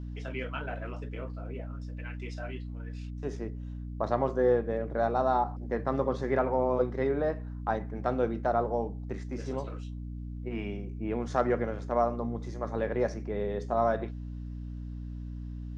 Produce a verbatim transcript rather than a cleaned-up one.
empieza a liar mal, la Real lo hace peor todavía, ¿no? Ese penalti de Xavi es como de... Sí, sí. Pasamos de, de Realada intentando conseguir algo increíble a intentando evitar algo tristísimo. Y, y un Savio que nos estaba dando muchísimas alegrías y que estaba